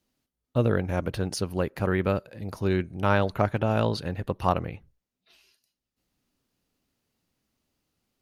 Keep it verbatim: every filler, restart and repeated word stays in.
Other inhabitants of Lake Kariba include Nile crocodiles and hippopotami.